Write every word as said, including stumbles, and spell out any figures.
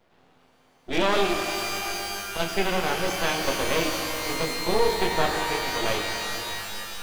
We all consider and understand that the health is the most important thing in life.